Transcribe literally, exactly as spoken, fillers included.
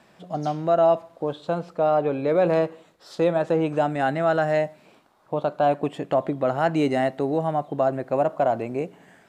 और number of questions का जो लेवल है सेम ऐसे ही एग्ज़ाम में आने वाला है। हो सकता है कुछ टॉपिक बढ़ा दिए जाएँ तो वो हम आपको बाद में कवर अप करा देंगे।